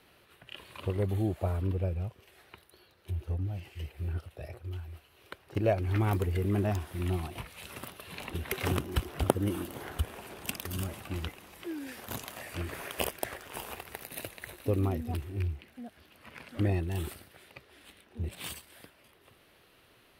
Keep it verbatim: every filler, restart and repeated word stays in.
เขาเลยบู่ปลามันบ่ได้แล้วถมไว้ดิหน้าก็แตกขึ้นมาที่แรกนะมาบริเห็นมันได้หน่อยตัวนี้หน่อยนี่ต้นไม้ต้นแม่นั่น